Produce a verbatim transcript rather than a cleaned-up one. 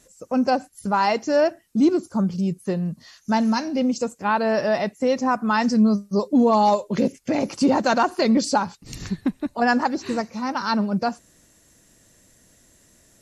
Und das zweite, Liebeskomplizin. Mein Mann, dem ich das gerade äh, erzählt habe, meinte nur so, wow, Respekt, wie hat er das denn geschafft? Und dann habe ich gesagt, keine Ahnung. Und das